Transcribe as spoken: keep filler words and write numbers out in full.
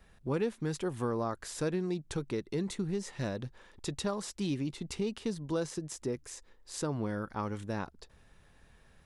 What if Mister Verloc suddenly took it into his head to tell Stevie to take his blessed sticks somewhere out of that?